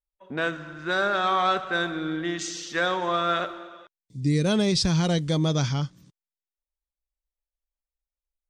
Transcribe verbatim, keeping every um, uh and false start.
نزاعة للشوى diiranaysa haragga madaxa